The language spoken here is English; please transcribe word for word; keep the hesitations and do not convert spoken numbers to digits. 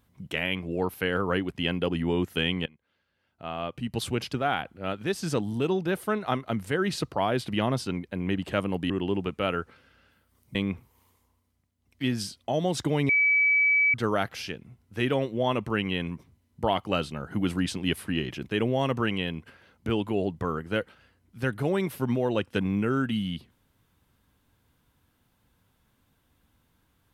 gang warfare, right, with the N W O thing, and uh, people switched to that. Uh, this is a little different. I'm I'm very surprised, to be honest, and, and maybe Kevin will be a little bit better. Is almost going in a direction. They don't want to bring in Brock Lesnar, who was recently a free agent. They don't want to bring in Bill Goldberg. They're they're going for more like the nerdy